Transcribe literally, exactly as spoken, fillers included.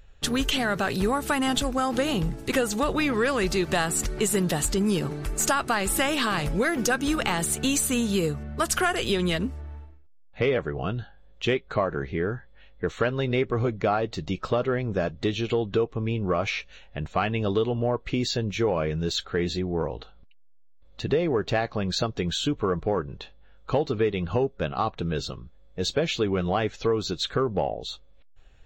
We care about your financial well-being because what we really do best is invest in you. Stop by, say hi. We're W S E C U. Let's credit union. Hey everyone, Jake Carter here, your friendly neighborhood guide to decluttering that digital dopamine rush and finding a little more peace and joy in this crazy world. Today we're tackling something super important, cultivating hope and optimism, especially when life throws its curveballs.